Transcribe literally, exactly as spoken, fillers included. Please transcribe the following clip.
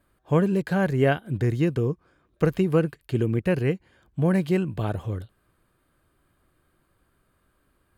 ᱦᱚᱲᱞᱮᱠᱷᱟ ᱨᱮᱭᱟᱜ ᱫᱟᱹᱲᱭᱟᱹ ᱫᱚ ᱯᱨᱚᱛᱤ ᱵᱚᱨᱜᱚ ᱠᱤᱞᱳᱢᱤᱴᱟᱨ ᱨᱮ ᱢᱚᱲᱮᱜᱮᱞ ᱵᱟᱨ ᱦᱚᱲ ᱾